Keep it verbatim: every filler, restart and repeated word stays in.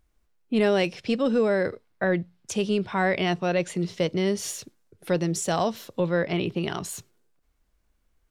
You know, like people who are, are taking part in athletics and fitness for themselves over anything else.